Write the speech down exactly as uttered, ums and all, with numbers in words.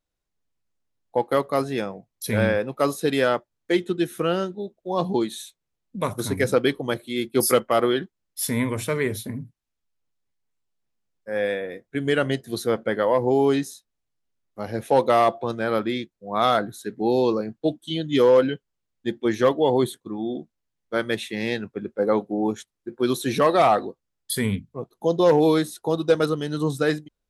qualquer ocasião. Sim. É, no caso seria peito de frango com arroz. Você quer Bacana. saber como é que, que eu preparo ele? Sim, gostaria, sim. É, primeiramente você vai pegar o arroz, vai refogar a panela ali com alho, cebola e um pouquinho de óleo. Depois joga o arroz cru, vai mexendo para ele pegar o gosto. Depois você joga a água. Sim. Pronto. Quando o arroz, quando der mais ou menos uns dez minutos,